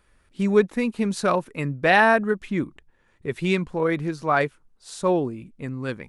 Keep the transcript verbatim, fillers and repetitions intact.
He would think himself in bad repute if he employed his life solely in living.